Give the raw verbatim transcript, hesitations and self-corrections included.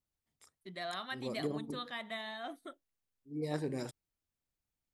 Sudah lama Gua, tidak dia, muncul kadal. Iya sudah